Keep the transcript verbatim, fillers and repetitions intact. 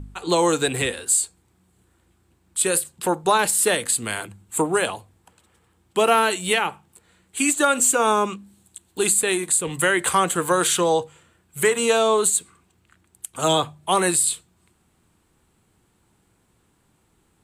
lower than his. Just for blast sakes, man. For real. But, uh, yeah. He's done some, at least say, some very controversial videos uh, on his